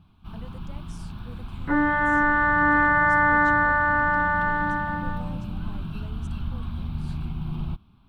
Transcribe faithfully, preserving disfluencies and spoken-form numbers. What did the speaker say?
Under the decks were the cabins, the doors of which opened into the rooms and were lighted by glazed portholes.